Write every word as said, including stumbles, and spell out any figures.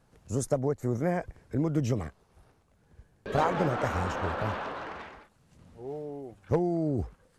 زوز طبوات في وذنها لمده جمعه. ترى عندنا تاعها شكون؟ اوه اوه